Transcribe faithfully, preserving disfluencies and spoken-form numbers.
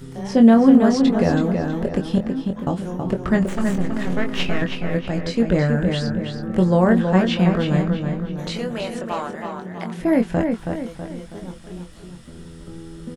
So no one was to go, but the king himself, the princess in a covered chair carried by two bearers, the Lord High Chamberlain, two maids of honor, and Fairyfoot.